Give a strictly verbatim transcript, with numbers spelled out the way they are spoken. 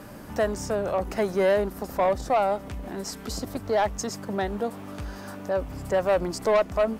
uddannelse og karriere inden for forsvaret, specifikt i Arktisk Kommando. Det har været min store drøm.